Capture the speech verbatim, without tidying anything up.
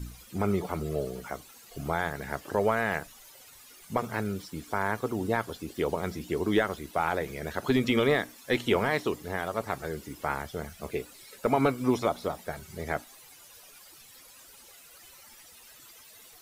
มันมีความงงครับผมว่านะครับเพราะว่าบางอันสีฟ้าก็ดูยากกว่าสีเขียวบางอันสีเขียวก็ดูยากกว่าสีฟ้าอะไรอย่างเงี้ยนะครับคือจริงๆแล้วเนี่ยไอ้เขียวง่ายสุดนะฮะแล้วก็ถัดมาเป็นสีฟ้าใช่ไหมโอเคแต่มันมันดูสลับสลับกันนะครับ